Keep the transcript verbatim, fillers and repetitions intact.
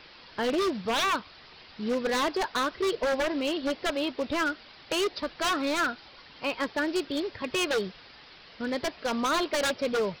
अड़े वाह, युवराज आखिरी ओवर में एक बे पुठियां टे छक्का हया ऐं असांजी टीम खटे वई। हुन त कमाल करे छॾियो।